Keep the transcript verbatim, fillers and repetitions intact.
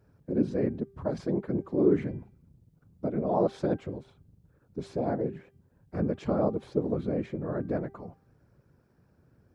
It is a depressing conclusion, but in all essentials, the savage and the child of civilization are identical.